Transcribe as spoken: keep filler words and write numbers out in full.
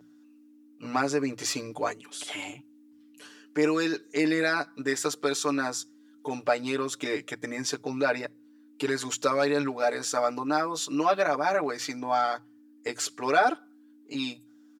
más de veinticinco años. ¿Qué? Pero él, él era de esas personas, compañeros que, que tenían secundaria, que les gustaba ir a lugares abandonados, no a grabar, güey, sino a explorar y